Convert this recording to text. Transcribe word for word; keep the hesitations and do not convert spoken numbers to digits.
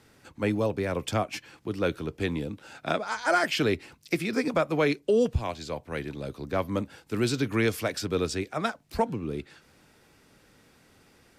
may well be out of touch with local opinion. Um, and actually, if you think about the way all parties operate in local government, there is a degree of flexibility, and that probably